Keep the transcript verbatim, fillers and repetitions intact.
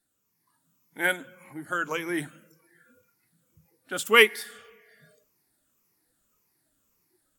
And we've heard lately, just wait.